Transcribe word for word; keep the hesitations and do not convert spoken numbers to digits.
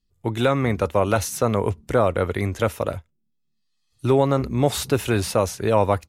Och glöm inte att vara ledsen och upprörd över det inträffade. Lånen måste frysas i avvaktan